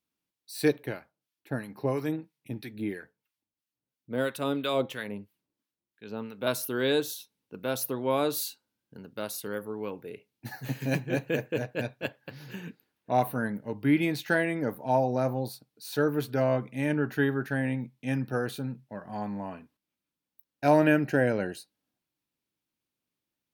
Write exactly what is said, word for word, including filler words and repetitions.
Sitka, turning clothing into gear. Maritime dog training, because I'm the best there is, the best there was, and the best there ever will be. Offering obedience training of all levels, service dog and retriever training in person or online. L and M Trailers.